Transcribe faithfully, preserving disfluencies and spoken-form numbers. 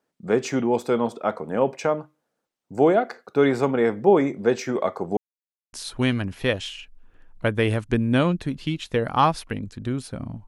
väčšiu dôstojnosť ako neobčan, vojak, ktorý zomrie v boji, väčšiu ako vojak. Swim and fish, but they have been known to teach their offspring to do so.